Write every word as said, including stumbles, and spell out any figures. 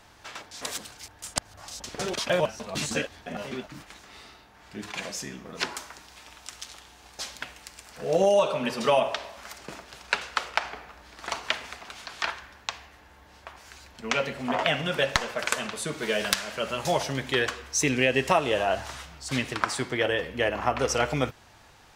Tryck på silver. Åh, det kommer bli så bra. Jag tror att det kommer bli ännu bättre faktiskt än på Superguiden här, för att den har så mycket silvriga detaljer här som inte riktigt Superguiden hade, så det här kommer